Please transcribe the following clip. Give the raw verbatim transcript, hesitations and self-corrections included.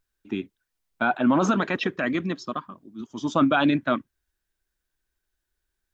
فالمناظر ما كانتش بتعجبني بصراحه، وخصوصا بقى ان انت